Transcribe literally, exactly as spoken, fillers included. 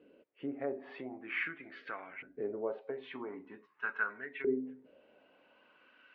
He had seen the shooting stars and was persuaded that a meteorite